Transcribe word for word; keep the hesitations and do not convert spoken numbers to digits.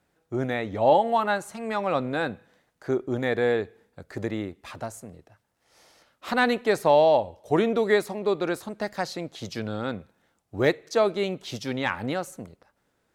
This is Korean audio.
은혜, 영원한 생명을 얻는 그 은혜를 그들이 받았습니다. 하나님께서 고린도 교회 성도들을 선택하신 기준은 외적인 기준이 아니었습니다.